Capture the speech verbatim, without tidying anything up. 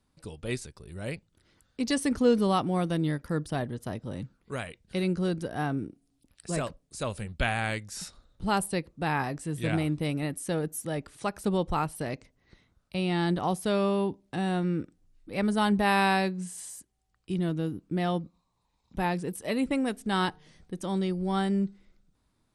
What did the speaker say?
basically, right? It just includes a lot more than your curbside recycling. Right. It includes um, like Cell- cellophane bags. Plastic bags is yeah. the main thing. And it's so it's like flexible plastic. And also um, Amazon bags, you know, the mail bags. It's anything that's not, that's only one